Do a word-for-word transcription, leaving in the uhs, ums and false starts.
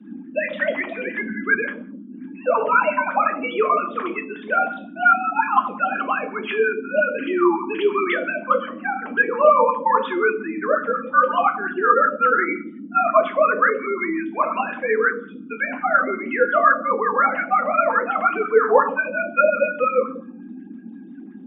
So I have an idea so we can discuss uh, Dynamite, which is uh, the new the new movie on Netflix from Captain Bigelow, of course, who is the director of Hurt Locker, Zero Dark Thirty, uh, a bunch of other great movies. One of my favorites, the vampire movie Near Dark, but we're, we're not going to talk about that. We're going to talk about nuclear war. That's, uh, that's, uh,